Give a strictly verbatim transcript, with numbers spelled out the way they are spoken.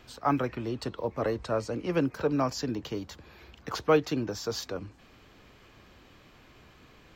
unregulated operators, and even criminal syndicates exploiting the system.